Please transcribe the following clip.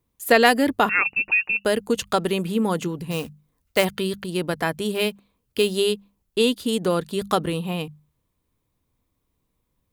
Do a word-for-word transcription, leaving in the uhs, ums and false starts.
सलागर पहाड़ पर कुछ कब्रें भी मौजूद हैं। तहक़ीक़ ये बताती है कि ये एक ही दौर की कब्रें हैं।